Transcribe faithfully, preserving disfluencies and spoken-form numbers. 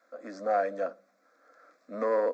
i znanja, no